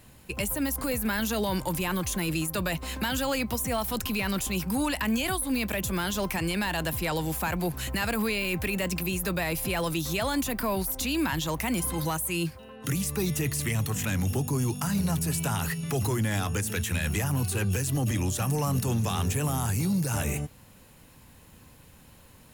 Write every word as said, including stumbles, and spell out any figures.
es em eskuje s manželom o vianočnej výzdobe. Manžel jej posiela fotky vianočných gúľ a nerozumie, prečo manželka nemá rada fialovú farbu. Navrhuje jej pridať k výzdobe aj fialových jelenčekov, s čím manželka nesúhlasí. Prispejte k sviatočnému pokoju aj na cestách. Pokojné a bezpečné Vianoce bez mobilu za volantom vám želá Hyundai.